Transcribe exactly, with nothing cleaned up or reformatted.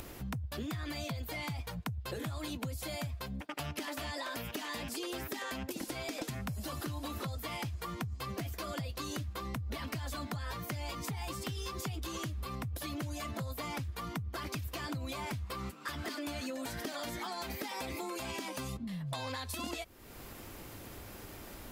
na mej ręce roli błyszczy. Każda laska dziś zapisze. Do klubu wchodzę bez kolejki, bramkarzom płacę cześć i dzięki. Przyjmuję pozę, parkiet skanuję, a tam mnie już ktoś obserwuje. Ona czuje